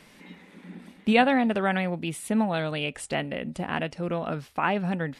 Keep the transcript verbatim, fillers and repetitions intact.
The other end of the runway will be similarly extended to add a total of five hundred